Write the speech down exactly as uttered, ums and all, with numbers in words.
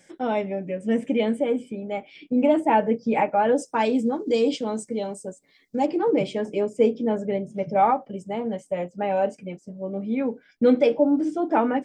Ai, meu Deus, mas criança é assim, né? Engraçado que agora os pais não deixam as crianças. Não é que não deixam, eu, eu sei que nas grandes metrópoles, né, nas cidades maiores, que nem você falou no Rio, não tem como você soltar uma